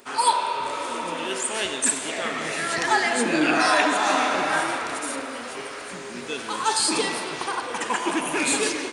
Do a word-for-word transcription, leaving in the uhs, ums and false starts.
No jest fajnie, z tym butami. Ale już... Chodźcie!